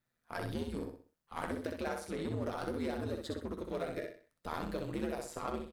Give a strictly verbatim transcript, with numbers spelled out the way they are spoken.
ஐயோ, அடுத்த கிளாஸ்லயும் ஒரு அறுவையான லெக்சர் கொடுக்க போறாங்க. தாங்க முடியலடா சாமி.